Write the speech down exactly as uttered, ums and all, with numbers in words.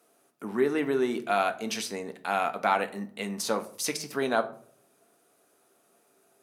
really, really uh, interesting uh, about it. And, and so sixty-three and up,